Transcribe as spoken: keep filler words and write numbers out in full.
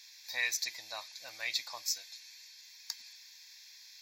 prepares to conduct a major concert.